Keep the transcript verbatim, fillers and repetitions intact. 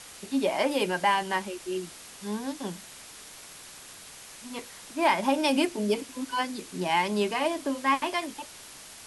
Chứ dễ gì mà ba anh ba hay ghen. Ừm. Nh với lại thấy Negip cũng dễ thương hơn, dạ, nhiều cái tương tác á